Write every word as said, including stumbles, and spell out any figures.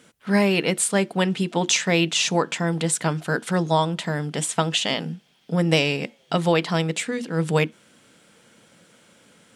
Right. It's like when people trade short-term discomfort for long-term dysfunction, when they avoid telling the truth or avoid